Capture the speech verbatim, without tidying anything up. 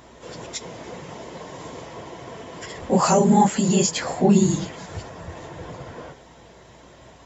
У холмов есть хуи.